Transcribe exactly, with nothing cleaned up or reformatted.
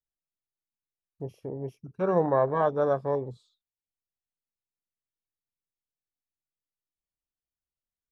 مش مش فاكرهم مع بعض انا خالص.